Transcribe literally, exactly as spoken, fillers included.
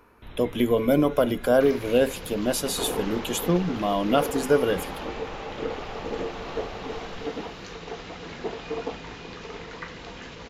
Το πληγωμένο παλικάρι βρέθηκε μέσα στις φελούκες του, μα ο ναύτης δεν βρέθηκε.